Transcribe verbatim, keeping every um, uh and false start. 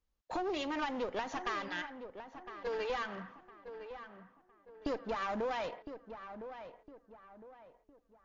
พรุ่งนี้มันวันหยุดราชการนะดูหรือยังดูหรือยังหยุดยาวด้วยหยุดยาวด้วยหยุดยาวด้วย